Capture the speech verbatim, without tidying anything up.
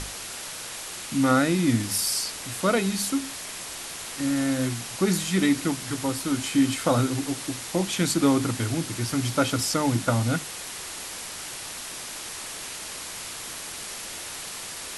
Mas, fora isso, é, coisas de direito que eu, que eu posso te, te falar. O- o- Qual que tinha sido a outra pergunta? Questão de taxação e tal, né?